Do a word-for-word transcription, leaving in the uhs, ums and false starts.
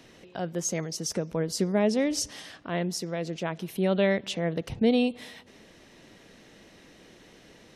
of the San Francisco Board of Supervisors. I am Supervisor Jackie Fielder, chair of the committee.